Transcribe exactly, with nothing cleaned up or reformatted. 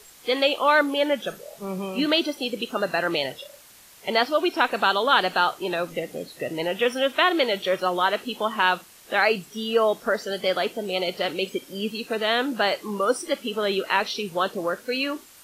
then they are manageable. Mm-hmm. You may just need to become a better manager. And that's what we talk about a lot, about, you know, there, there's good managers and there's bad managers. A lot of people have their ideal person that they like to manage that makes it easy for them, but most of the people that you actually want to work for you